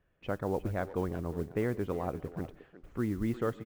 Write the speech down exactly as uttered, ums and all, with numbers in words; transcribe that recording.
check out what we have going on over there. There's a lot of different free resources